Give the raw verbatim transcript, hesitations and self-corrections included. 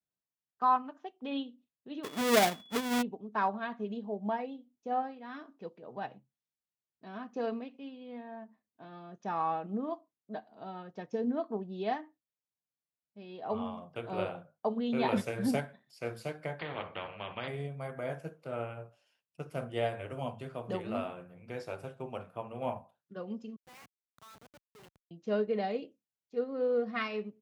Con nó thích đi, ví dụ như là đi Vũng Tàu ha, thì đi Hồ Mây chơi, đó, kiểu, kiểu vậy. Đó, chơi mấy cái, ơ, ờ, trò nước, đ ờ, trò chơi nước đồ gì á. Thì ông Ờ, tức là ờ, ông ghi tức nhận. là xem xét xem xét các cái hoạt động mà mấy mấy bé thích, ơ, thích tham gia nữa, đúng hông? Chứ không chỉ Đúng. là những cái sở thích của mình không, đúng hông? Đúng, chính xác. Thì chơi cái đấy, chứ hai